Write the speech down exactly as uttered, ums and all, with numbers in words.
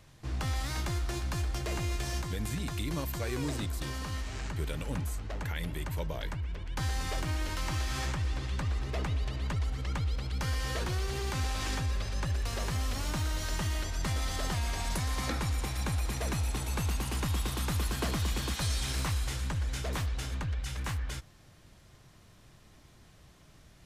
Wenn Sie GEMA-freie Musik suchen, führt an uns kein Weg vorbei.